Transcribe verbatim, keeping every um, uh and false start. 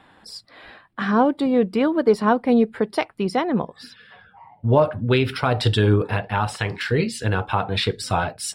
How do you deal with this? How can you protect these animals? What we've tried to do at our sanctuaries and our partnership sites